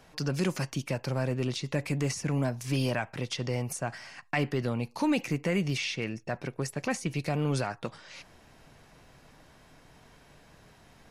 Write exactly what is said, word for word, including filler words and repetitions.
davvero fatica a trovare delle città che dessero una vera precedenza ai pedoni. Come criteri di scelta per questa classifica hanno usato